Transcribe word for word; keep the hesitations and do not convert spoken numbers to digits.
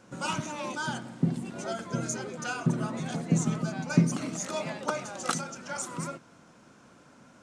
Back on the man. So if there is any doubt about the efficacy of their plates, stop and wait until such adjustments are